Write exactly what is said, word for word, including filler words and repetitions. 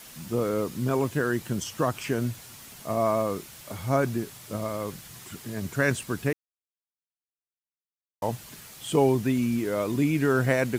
the military construction, uh, H U D uh, and transportation. So the uh, leader had to